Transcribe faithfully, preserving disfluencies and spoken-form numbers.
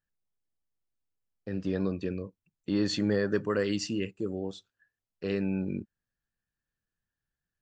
Entiendo, entiendo. Y decime de por ahí si es que vos en...